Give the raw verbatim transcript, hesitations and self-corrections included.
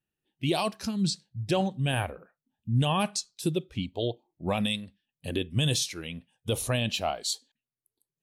The outcomes don't matter, not to the people running and administering the franchise.